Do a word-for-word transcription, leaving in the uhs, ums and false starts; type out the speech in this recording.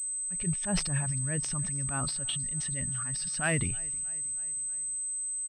I confess to having read something about such an incident in high society.